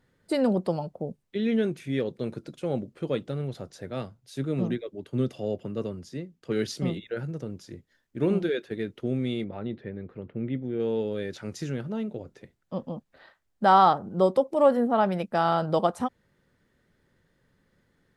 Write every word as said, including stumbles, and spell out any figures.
수 있는 것도 많고. 일, 이 년 뒤에 어떤 그 특정한 목표가 있다는 것 자체가 지금 응, 우리가 뭐 돈을 더 번다든지 더 열심히 응, 일을 한다든지 이런 응, 데에 되게 도움이 많이 되는 그런 동기부여의 장치 중에 하나인 것 같아. 응, 응. 나, 너 똑부러진 사람이니까 너가